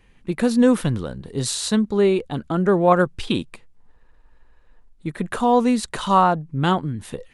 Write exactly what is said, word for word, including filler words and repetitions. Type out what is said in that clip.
Because Newfoundland is simply an underwater peak, you could call these cod mountain fish.